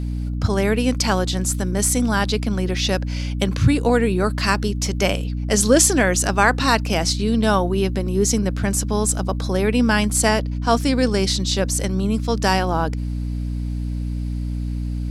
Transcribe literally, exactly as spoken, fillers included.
Polarity Intelligence, The Missing Logic in Leadership, and pre-order your copy today. As listeners of our podcast, you know we have been using the principles of a polarity mindset, healthy relationships, and meaningful dialogue